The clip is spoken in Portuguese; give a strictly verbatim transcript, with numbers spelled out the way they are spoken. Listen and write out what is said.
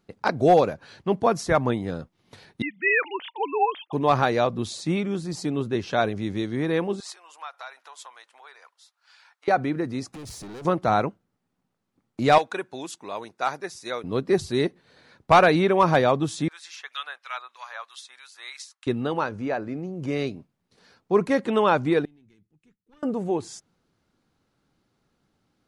agora, não pode ser amanhã. Iremos conosco no arraial dos sírios, e se nos deixarem viver, viveremos, e se nos matarem, então somente morreremos. E a Bíblia diz que eles se levantaram, e ao crepúsculo, ao entardecer, ao anoitecer, para ir ao arraial dos sírios, e chegando à entrada do arraial dos sírios, eis que não havia ali ninguém. Por que que não havia ali ninguém? Porque quando você